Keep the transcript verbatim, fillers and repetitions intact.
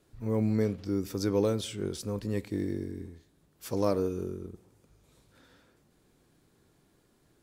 Não é o momento de fazer balanços, senão tinha que falar